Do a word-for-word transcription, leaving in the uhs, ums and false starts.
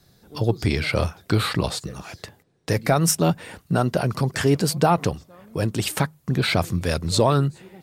europäischer Geschlossenheit. Der Kanzler nannte ein konkretes Datum, wo endlich Fakten geschaffen werden sollen,